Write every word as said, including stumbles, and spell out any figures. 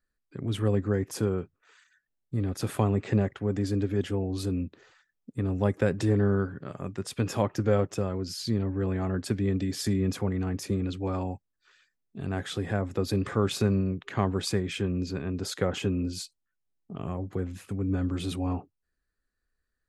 it was really great to, you know, to finally connect with these individuals. And, you know, like that dinner uh, that's been talked about, I was, you know, really honored to be in D C in twenty nineteen as well, and actually have those in-person conversations and discussions uh, with with members as well.